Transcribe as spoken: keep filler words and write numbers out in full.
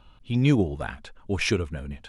He knew all that, or should have known it.